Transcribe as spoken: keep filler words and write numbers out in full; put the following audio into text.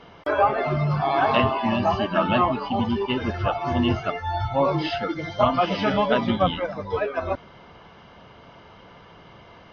Elle fut ainsi dans l'impossibilité de faire tourner sa proche planche habillée.